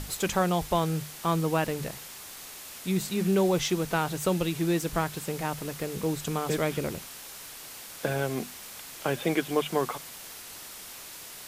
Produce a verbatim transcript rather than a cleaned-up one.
to turn up on, on the wedding day. You, you've no issue with that as somebody who is a practicing Catholic and goes to Mass it, regularly? Um, I think it's much more... Co-